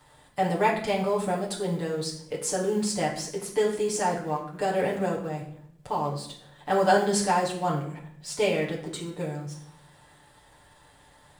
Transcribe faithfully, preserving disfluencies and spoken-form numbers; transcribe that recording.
and the rectangle from its windows, its saloon steps, its filthy sidewalk, gutter and roadway, paused, and with undisguised wonder stared at the two girls.